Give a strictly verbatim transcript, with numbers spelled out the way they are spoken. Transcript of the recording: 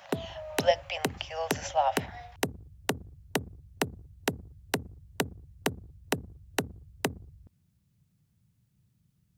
Blackpink, Kill This Love.